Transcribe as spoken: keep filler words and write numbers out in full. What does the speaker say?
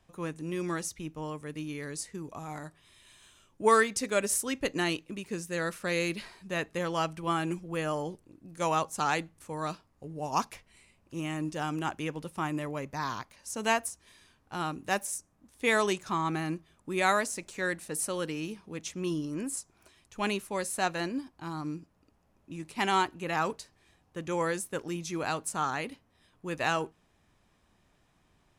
with numerous people over the years who are worried to go to sleep at night because they're afraid that their loved one will go outside for a, a walk and um, not be able to find their way back. So that's um, that's fairly common. We are a secured facility, which means twenty-four seven, um, you cannot get out the doors that lead you outside without